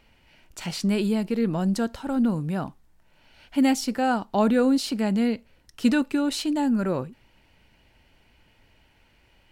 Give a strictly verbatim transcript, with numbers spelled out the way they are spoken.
자신의 이야기를 먼저 털어놓으며 해나 씨가 어려운 시간을 기독교 신앙으로